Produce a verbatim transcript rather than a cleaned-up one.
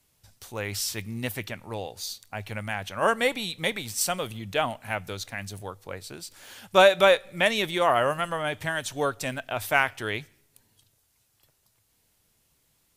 play significant roles, I can imagine. Or maybe maybe some of you don't have those kinds of workplaces, but but many of you are. I remember my parents worked in a factory,